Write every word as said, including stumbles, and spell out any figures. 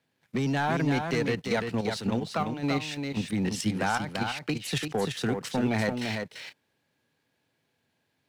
Wie er mit dieser Diagnose umgegangen ist und wie er seinen Weg im Spitzensport zurückgefunden hat,